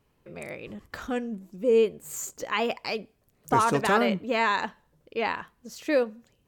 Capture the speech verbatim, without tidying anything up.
married. Convinced. I, I thought about time. it. Yeah. Yeah. It's true.